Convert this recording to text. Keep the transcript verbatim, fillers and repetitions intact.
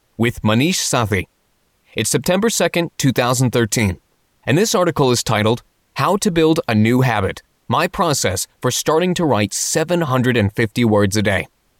with Manish Sathi. It's September second, two thousand thirteen, and this article is titled, How to Build a New Habit, My Process for Starting to Write seven hundred fifty Words a Day.